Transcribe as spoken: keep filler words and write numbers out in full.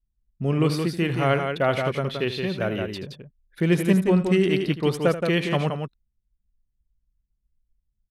মূল্যস্ফীতির হার চার শতাংশে এসে দাঁড়িয়েছে। ফিলিস্তিনপন্থী একটি প্রস্তাবকে সমর্থন